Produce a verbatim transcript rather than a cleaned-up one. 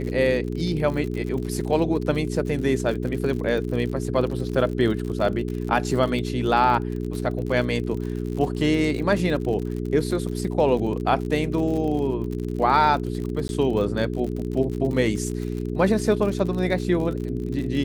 é, ir realmente... O psicólogo também se atender, sabe? Também, fazer, é, também participar do processo terapêutico, sabe? Ativamente ir lá, buscar acompanhamento. Porque, imagina, pô, eu, se eu sou psicólogo, atendo quatro, cinco pessoas, né? Por, por, por mês. Imagina se eu tô no estado negativo de, de